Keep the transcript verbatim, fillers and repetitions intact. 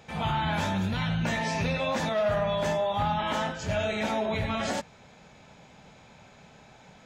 Not next little girl, I tell you we must